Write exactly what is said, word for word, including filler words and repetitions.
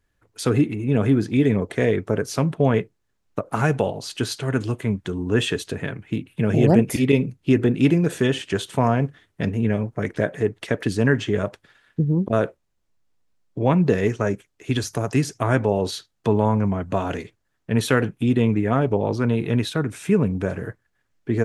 So he, you know, he was eating okay, but at some point the eyeballs just started looking delicious to him. He, you know, he had been What? eating, he had been eating the fish just fine, and you know, like that had kept his energy up. Hmm. But one day, like he just thought these eyeballs belong in my body, and he started eating the eyeballs, and he and he started feeling better because